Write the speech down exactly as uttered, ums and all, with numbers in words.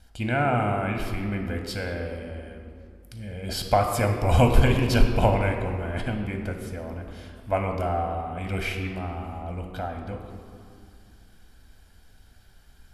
Kina, il film invece eh, spazia un po' per il Giappone come ambientazione. Vanno da Hiroshima all'Hokkaido